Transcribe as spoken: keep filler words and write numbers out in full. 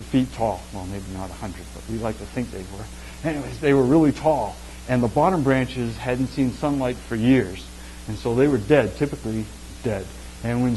feet tall. Well, maybe not one hundred, but we like to think they were. Anyways, they were really tall. And the bottom branches hadn't seen sunlight for years. And so they were dead, typically dead. And when